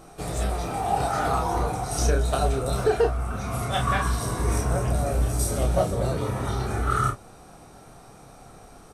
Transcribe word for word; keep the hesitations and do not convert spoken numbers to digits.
Sentado lá.